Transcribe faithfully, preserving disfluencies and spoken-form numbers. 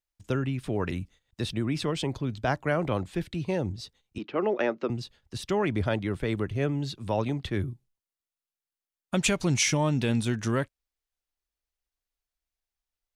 thirty forty. This new resource includes background on fifty hymns, eternal anthems, the story behind your favorite hymns, Volume two. I'm Chaplain Sean Denzer, Director